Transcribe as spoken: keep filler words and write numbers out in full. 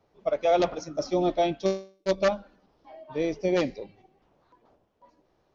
para que haga la presentación acá en Chota de este evento.